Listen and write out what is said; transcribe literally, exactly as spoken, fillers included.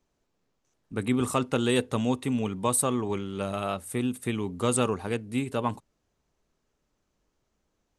بجيب الخلطة اللي هي الطماطم والبصل والفلفل والجزر والحاجات دي طبعا.